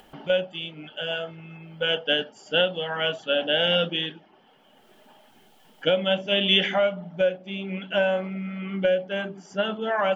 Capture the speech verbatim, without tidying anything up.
أنبتت سبع سنابل كمثل حبة أنبتت سبع